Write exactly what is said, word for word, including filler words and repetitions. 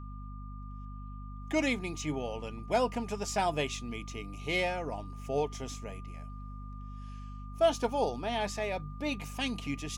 Good evening to you all, and welcome to the Salvation Meeting here on Fortress Radio. First of all, may I say a big thank you to